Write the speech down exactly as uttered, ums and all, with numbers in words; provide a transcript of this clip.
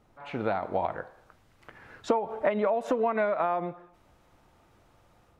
capture that water. So, and you also want to um,